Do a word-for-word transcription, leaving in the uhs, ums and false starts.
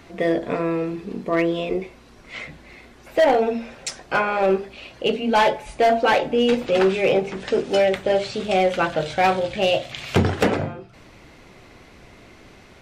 the um, brand. So um, if you like stuff like this and you're into cookware and stuff, she has like a travel pack.